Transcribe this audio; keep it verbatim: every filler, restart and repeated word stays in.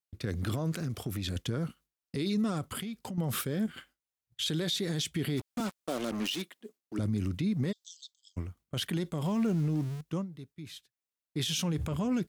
était un grand improvisateur et il m'a appris comment faire, se laisser inspirer pas par la musique ou la mélodie, mais parce que les paroles nous donnent des pistes. Et ce sont les paroles